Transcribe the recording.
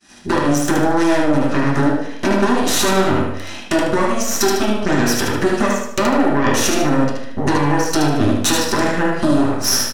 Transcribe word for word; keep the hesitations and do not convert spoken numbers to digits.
that is going further, it might show if that is sticking faster, because everywhere she went, there was Davy, just at her heels.